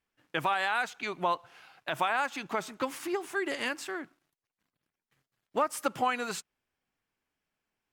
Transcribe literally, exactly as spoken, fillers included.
If I ask you, well, if I ask you a question, go feel free to answer it. What's the point of this?